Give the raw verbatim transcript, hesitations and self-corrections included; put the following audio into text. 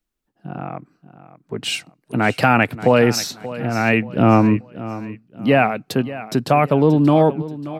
uh, which an iconic place. And I, um, um, yeah, to to talk a little more